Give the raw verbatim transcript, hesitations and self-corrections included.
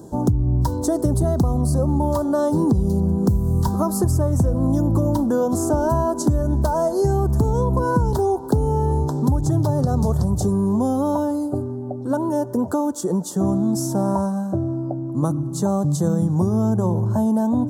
Trái tim cháy bỏng giữa muôn ánh nhìn, góp sức xây dựng những cung đường xa, truyền tải yêu thương qua nụ cười. Mỗi chuyến bay là một hành trình mới, lắng nghe từng câu chuyện chốn xa, mặc cho trời mưa đổ hay nắng